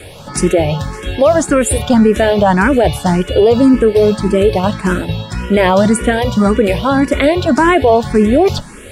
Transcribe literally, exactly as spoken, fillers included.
today. More resources can be found on our website, living the word today dot com. Now it is time to open your heart and your Bible for your